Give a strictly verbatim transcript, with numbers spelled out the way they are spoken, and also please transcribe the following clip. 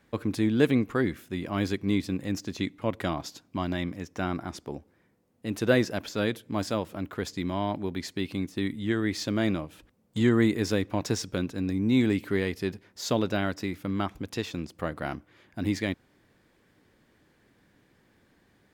Welcome to Living Proof, the Isaac Newton Institute podcast. My name is Dan Aspel. In today's episode, myself and Christy Marr will be speaking to Yuri Semenov. Yuri is a participant in the newly created Solidarity for Mathematicians program, and he's going